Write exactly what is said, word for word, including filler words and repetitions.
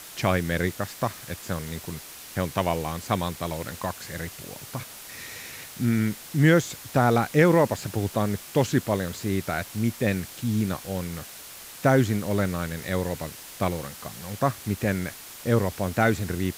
Chimericasta, että se on niin kuin, he on tavallaan saman talouden kaksi eri puolta. Mm, myös täällä Euroopassa puhutaan nyt tosi paljon siitä, että miten Kiina on täysin olennainen Euroopan talouden kannalta, miten Eurooppa on täysin